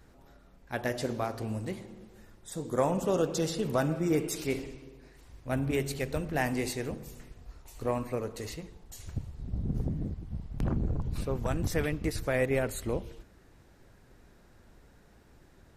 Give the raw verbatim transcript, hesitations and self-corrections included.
Attached bathroom ఉంది. So ground floor వచ్చేసి one BHK one బిహెచ్కేతో plan చేసారు. గ్రౌండ్ ఫ్లోర్ వచ్చేసి సో వన్ సెవెంటీ స్క్వేర్ యార్డ్స్లో